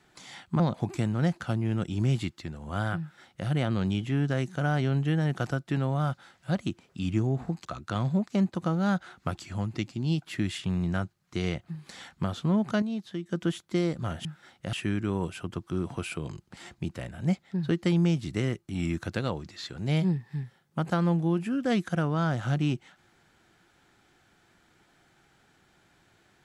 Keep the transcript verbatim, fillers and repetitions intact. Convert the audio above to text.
まあ、保険のね加入のイメージっていうのは、うん、やはりあのにじゅう代からよんじゅう代の方っていうのはやはり医療保険とかがん保険とかがまあ基本的に中心になって、うんまあ、その他に追加として、まあ、就労所得保障みたいなね、うん、そういったイメージで言う方が多いですよね。うんうん、またあのごじゅう代からはやはり